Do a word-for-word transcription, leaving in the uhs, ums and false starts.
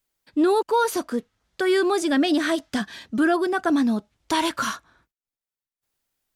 脳梗塞という文字が目に入ったブログ仲間の誰か。